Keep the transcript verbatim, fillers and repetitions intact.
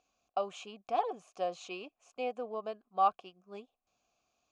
"Oh, she does, does she?" sneered the woman mockingly.